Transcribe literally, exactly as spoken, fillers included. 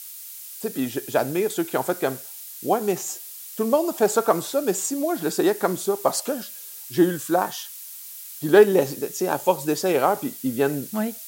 Tu sais, puis j'admire ceux qui ont fait comme, ouais, mais tout le monde fait ça comme ça, mais si moi, je l'essayais comme ça, parce que j'ai eu le flash, puis là, tu sais, à force d'essai-erreur, puis ils viennent oui.